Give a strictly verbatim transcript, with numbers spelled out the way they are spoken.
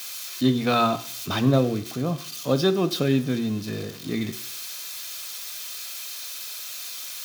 얘기가 많이 나오고 있고요. 어제도 저희들이 이제 얘기를